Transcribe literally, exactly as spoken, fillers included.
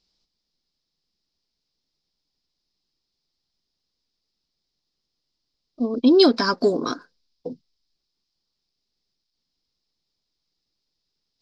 哦，诶，你有搭过吗？